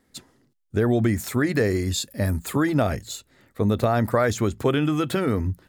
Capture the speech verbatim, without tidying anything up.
There will be three days and three nights from the time Christ was put into the tomb